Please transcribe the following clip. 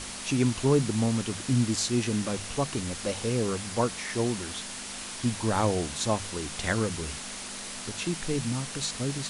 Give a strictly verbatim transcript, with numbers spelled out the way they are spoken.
She employed the moment of indecision by plucking at the hair of Bart's shoulders. He growled softly, terribly, but she paid not the slightest